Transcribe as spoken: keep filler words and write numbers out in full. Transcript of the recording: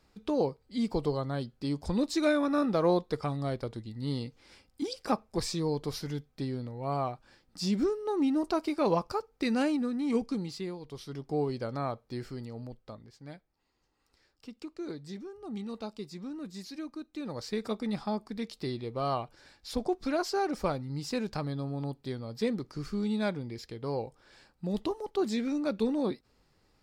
といいことがないっていうこの違いは何だろうって考えた時に、いい格好しようとするっていうのは自分の身の丈が分かってないのによく見せようとする行為だなっていうふうに思ったんですね。結局自分の身の丈、自分の実力っていうのが正確に把握できていれば、そこプラスアルファに見せるためのものっていうのは全部工夫になるんですけど、もともと自分がどの